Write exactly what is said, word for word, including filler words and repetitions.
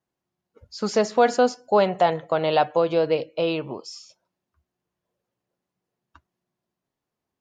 Sus esfuerzos cuentan con el apoyo de Airbus.